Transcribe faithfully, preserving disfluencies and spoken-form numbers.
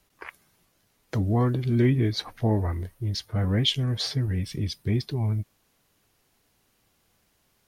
The World Leaders Forum Inspirational Series is based on